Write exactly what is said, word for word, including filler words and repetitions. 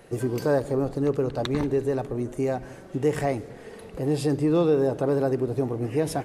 Dificultades que hemos tenido, pero también desde la provincia de Jaén. En ese sentido, desde a través de la Diputación Provincial